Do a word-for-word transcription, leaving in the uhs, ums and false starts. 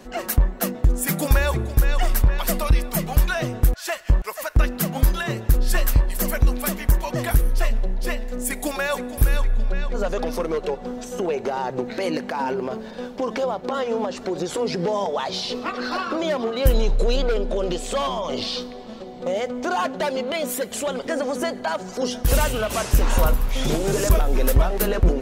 Se comeu, comeu, pastor e tu bungle, profeta e tu bungle, inferno vai pipoca, se comeu, comeu, comeu. Estás a ver conforme eu estou soegado, pele calma, porque eu apanho umas posições boas. Minha mulher me cuida em condições. É, trata-me bem sexualmente. Quer dizer, você está frustrado na parte sexual. Bungele, bangele, bangele, bungele.